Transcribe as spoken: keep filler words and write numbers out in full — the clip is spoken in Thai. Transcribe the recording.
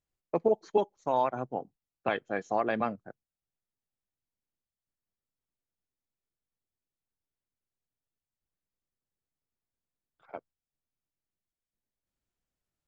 ก็พวกพวกซอสครับผมใส่ใส่ซอสอะไรบ้างครับครับ